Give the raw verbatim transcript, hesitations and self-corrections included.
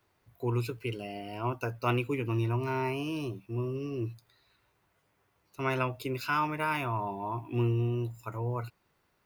กูรู้สึกผิดแล้ว แต่ตอนนี้กูอยู่ตรงนี้แล้วไง มึง ทำไมเรากินข้าวไม่ได้หรอ มึง ขอโทษ